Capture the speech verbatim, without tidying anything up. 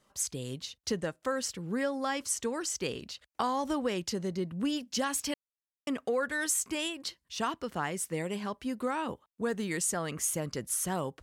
stage to the first real-life store stage, all the way to the did we just hit an order stage? Shopify's there to help you grow. Whether you're selling scented soap